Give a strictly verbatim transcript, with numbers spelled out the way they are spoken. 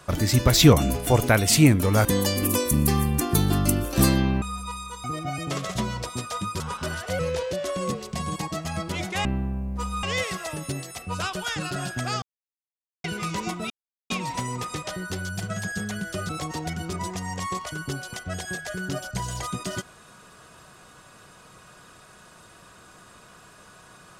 Participación, fortaleciendo la...